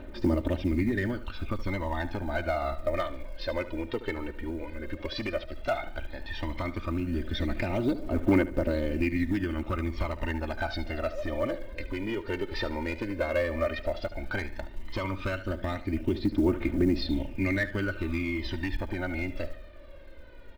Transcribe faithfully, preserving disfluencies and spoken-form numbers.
Settimana prossima vi diremo, e questa situazione va avanti ormai da, da un anno. Siamo al punto che non è più, non è più possibile aspettare, perché ci sono tante famiglie che sono a casa, alcune per eh, dei disguidi devono ancora iniziare a prendere la cassa integrazione, e quindi io credo che sia il momento di dare una risposta concreta. C'è un'offerta da parte di questi turchi, benissimo, non è quella che vi soddisfa pienamente,